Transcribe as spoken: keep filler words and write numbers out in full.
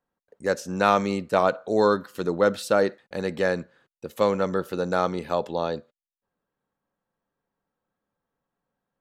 That's nami dot org for the website. And again, the phone number for the NAMI helpline